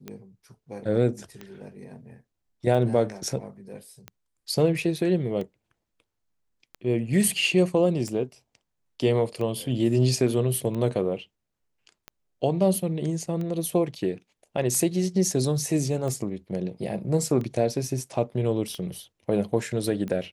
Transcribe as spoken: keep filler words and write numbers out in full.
diyorum. Çok berbat Evet. bitirdiler yani. Ne Yani bak alaka sa- abi dersin. sana bir şey söyleyeyim mi bak. E, yüz kişiye falan izlet Game of Thrones'u Evet. yedinci sezonun sonuna kadar. Ondan sonra insanlara sor ki hani sekizinci sezon sizce nasıl bitmeli? Yani nasıl biterse siz tatmin olursunuz. Böyle hoşunuza gider.